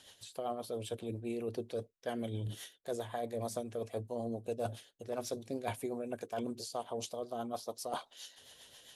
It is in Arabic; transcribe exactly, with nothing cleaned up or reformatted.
تشتغل مثلا بشكل كبير وتبدأ تعمل كذا حاجة مثلا أنت بتحبهم وكده، بتلاقي نفسك بتنجح فيهم لأنك اتعلمت صح واشتغلت على نفسك صح.